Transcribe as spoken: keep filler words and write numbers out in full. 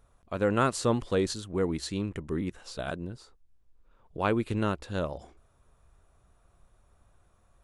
Are there not some places where we seem to breathe sadness? Why we cannot tell.